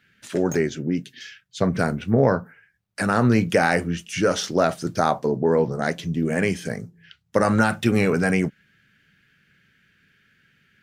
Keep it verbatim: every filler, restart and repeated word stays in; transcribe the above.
four days a week, sometimes more. And I'm the guy who's just left the top of the world and I can do anything, but I'm not doing it with any